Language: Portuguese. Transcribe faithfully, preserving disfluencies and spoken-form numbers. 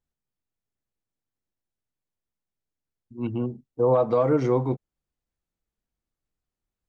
Uhum. Eu adoro o jogo.